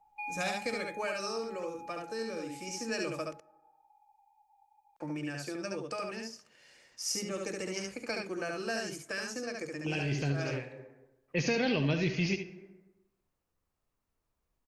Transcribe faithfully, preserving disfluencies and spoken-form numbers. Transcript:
Sabes que recuerdo lo, parte de lo difícil de los combinación de botones, sino que tenías que calcular la distancia en la que tenías. La distancia. Eso era lo más difícil.